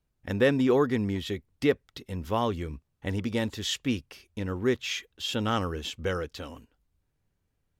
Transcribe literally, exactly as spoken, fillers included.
And then the organ music dipped in volume, and he began to speak in a rich, sonorous baritone.